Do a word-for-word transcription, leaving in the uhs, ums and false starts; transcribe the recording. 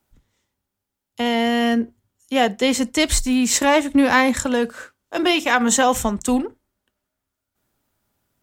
En ja, deze tips die schrijf ik nu eigenlijk een beetje aan mezelf van toen.